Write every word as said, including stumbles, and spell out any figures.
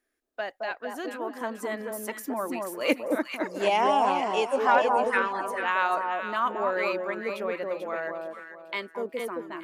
but that residual comes in six more weeks later. Yeah, it's how do we balance it out? Not worry, bring the joy to the work, and focus on that.